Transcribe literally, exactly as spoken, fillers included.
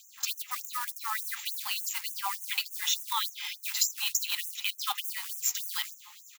You just need to, you know, tell me your needs to live.